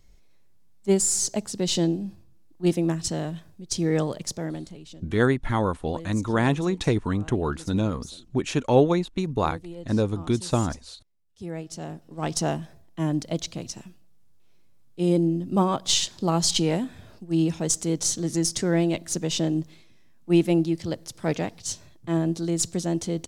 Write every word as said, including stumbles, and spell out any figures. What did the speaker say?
This exhibition, Weaving Matter, Material Experimentation. Very powerful and gradually tapering towards the nose, which should always be black and of a good size. Curator, writer, and educator. In March last year, we hosted Liz's touring exhibition, Weaving Eucalypt Project, and Liz presented